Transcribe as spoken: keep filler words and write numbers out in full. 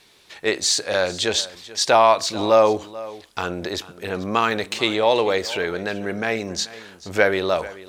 It's uh, just starts low and is in a minor key all the way through and then remains very low.